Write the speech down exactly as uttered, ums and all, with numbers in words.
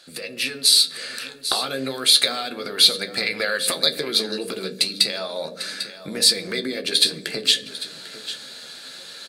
vengeance on a Norse god, whether there was something paying there. It felt like there was a little bit of a detail missing. Maybe I just didn't pitch